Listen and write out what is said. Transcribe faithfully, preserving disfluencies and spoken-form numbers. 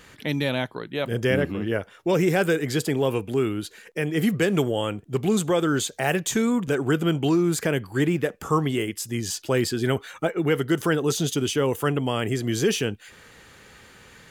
And Dan Aykroyd, yeah. And Dan mm-hmm. Aykroyd, yeah. Well, he had that existing love of blues. And if you've been to one, the Blues Brothers attitude, that rhythm and blues kind of gritty, that permeates these places. You know, I, we have a good friend that listens to the show, a friend of mine, he's a musician.